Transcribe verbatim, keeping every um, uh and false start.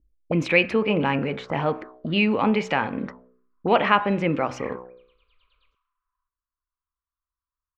in straight-talking language to help you understand what happens in Brussels.